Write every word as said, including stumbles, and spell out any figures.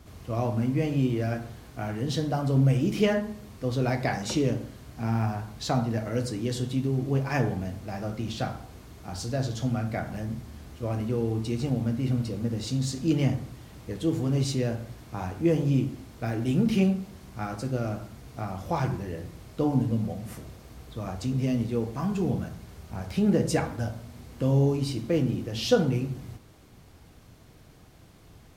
主啊，我们愿意啊啊人生当中每一天都是来感谢啊上帝的儿子耶稣基督为爱我们来到地上啊，实在是充满感恩。主啊，你就洁净我们弟兄姐妹的心思意念，也祝福那些啊愿意来聆听啊这个啊话语的人都能够蒙福，是吧？今天你就帮助我们啊听的讲的都一起被你的圣灵